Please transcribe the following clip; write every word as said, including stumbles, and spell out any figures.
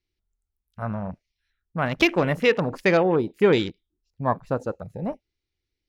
あの、まあね、結構ね、生徒も癖が多い、強い、まあ、人たちだったんですよね。